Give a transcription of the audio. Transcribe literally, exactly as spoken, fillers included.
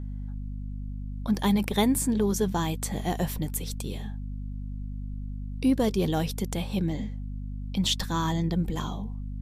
und eine grenzenlose Weite eröffnet sich dir. Über dir leuchtet der Himmel in strahlendem Blau.